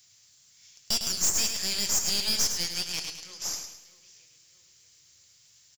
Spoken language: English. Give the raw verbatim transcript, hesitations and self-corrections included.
Even still, there is areas where they can improve.